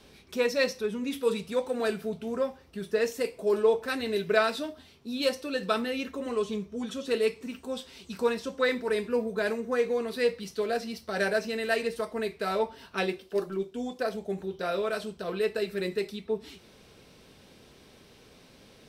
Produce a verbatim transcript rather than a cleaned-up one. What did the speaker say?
¿Qué es esto? Es un dispositivo como el futuro que ustedes se colocan en el brazo y esto les va a medir como los impulsos eléctricos y con esto pueden, por ejemplo, jugar un juego, no sé, de pistolas y disparar así en el aire. Esto va conectado al, por Bluetooth a su computadora, a su tableta, a diferentes equipos.